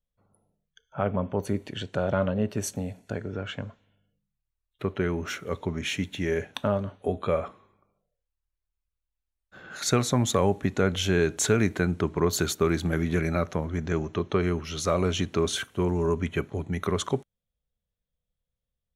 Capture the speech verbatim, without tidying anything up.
A ak mám pocit, že tá rána netesní, tak ju zašiem. Toto je už akoby šitie Áno. oka. Chcel som sa opýtať, že celý tento proces, ktorý sme videli na tom videu, toto je už záležitosť, ktorú robíte pod mikroskopom?